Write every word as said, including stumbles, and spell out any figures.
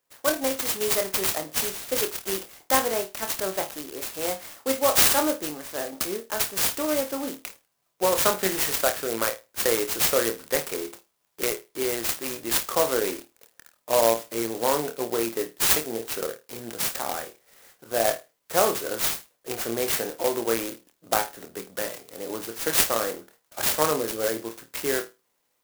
One of NATO's news editors and chief physics geek, Davide Castelvecchi, is here with what some have been referring to as the story of the week. Well, some physicists actually might say it's the story of the decade. It is the discovery of a long-awaited signature in the sky that tells us information all the way back to the Big Bang. And it was the first time astronomers were able to peer